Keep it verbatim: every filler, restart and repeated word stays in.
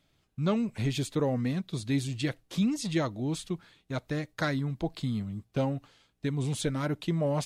não registrou aumentos desde o dia quinze de agosto e até caiu um pouquinho. Então, temos um cenário que mostra